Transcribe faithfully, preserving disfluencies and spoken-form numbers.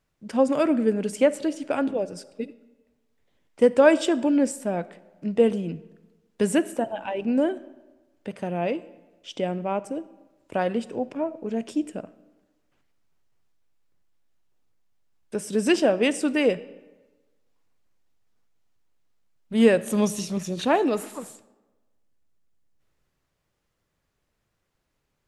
tausend Euro gewinnen, wenn du das jetzt richtig beantwortest, okay? Der Deutsche Bundestag in Berlin besitzt eine eigene Bäckerei, Sternwarte, Freilichtoper oder Kita? Das ist dir sicher? Wählst du D? Wie jetzt? Du musst dich, musst dich entscheiden, was ist das?